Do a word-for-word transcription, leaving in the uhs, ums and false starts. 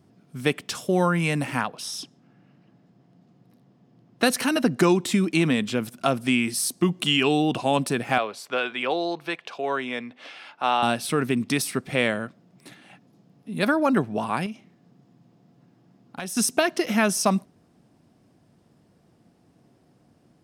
Victorian house. That's kind of the go-to image of, of the spooky old haunted house, the, the old Victorian, uh, sort of in disrepair. You ever wonder why? I suspect it has some